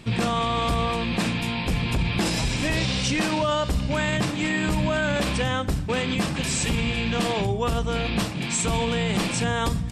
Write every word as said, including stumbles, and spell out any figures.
Come, picked you up when you were down, when you could see no other soul in town.